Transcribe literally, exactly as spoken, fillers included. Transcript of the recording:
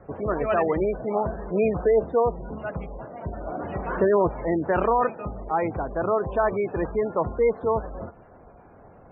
Que está buenísimo, mil pesos. Tenemos en terror, ahí está, terror Chucky, trescientos pesos.